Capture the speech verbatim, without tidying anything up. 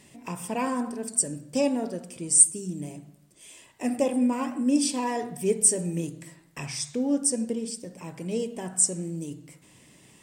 eine Freundin zum Tenno der Christine. Und der Michael wird zum Mick, ein Stuhl zum Bricht, der Agneta zum Nick.